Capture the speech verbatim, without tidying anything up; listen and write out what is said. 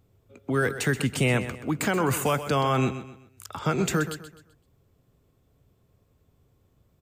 we're at turkey camp, we kind of reflect on hunting turkey